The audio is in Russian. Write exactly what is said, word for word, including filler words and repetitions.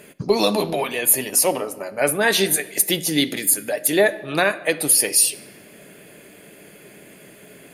Было бы более целесообразно назначить заместителей председателя на эту сессию.